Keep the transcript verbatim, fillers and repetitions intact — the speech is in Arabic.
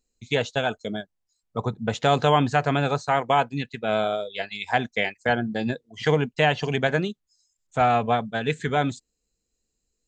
فيها اشتغل كمان. فكنت بشتغل طبعا من الساعه تمانية لغايه الساعه اربعة، الدنيا بتبقى يعني هلكه يعني فعلا، لأن- والشغل بتاعي شغل بدني، فبلف بقى